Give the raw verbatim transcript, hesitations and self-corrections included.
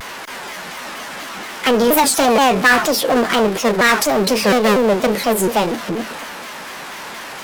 An dieser Stelle bat ich um eine private Unterredung mit dem Präsidenten.